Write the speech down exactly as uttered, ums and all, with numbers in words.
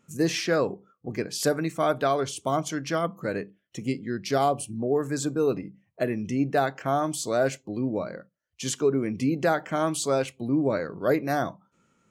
this show will get a seventy-five dollars sponsored job credit to get your jobs more visibility at Indeed.com slash Blue Wire. Just go to Indeed.com slash Blue Wire right now.